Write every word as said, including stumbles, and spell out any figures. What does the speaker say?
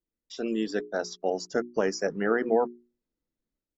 Music festivals took place at Marymoor.